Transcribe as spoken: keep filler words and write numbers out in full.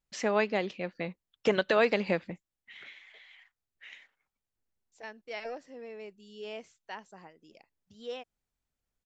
se oiga el jefe, que no te oiga el jefe. Santiago se bebe diez tazas al día. Diez.